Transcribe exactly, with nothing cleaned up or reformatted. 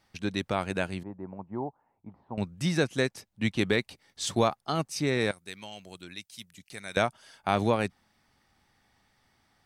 de départ et d'arrivée des mondiaux. Ils sont dix athlètes du Québec, soit un tiers des membres de l'équipe du Canada à avoir été